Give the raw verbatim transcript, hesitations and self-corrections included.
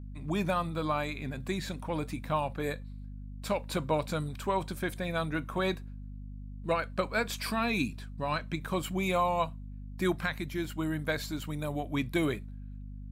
with underlay in a decent quality carpet, top to bottom, twelve to fifteen hundred quid. Right, but let's trade, right? Because we are deal packagers, we're investors, we know what we're doing.